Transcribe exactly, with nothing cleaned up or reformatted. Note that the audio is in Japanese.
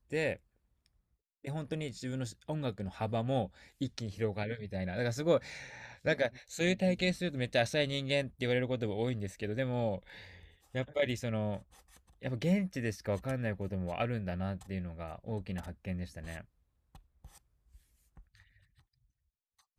で、で、本当に自分の音楽の幅も一気に広がるみたいな。だからすごい、なんかそういう体験するとめっちゃ浅い人間って言われることが多いんですけど、でも、やっぱりその、やっぱ現地でしかわかんないこともあるんだなっていうのが大きな発見でしたね。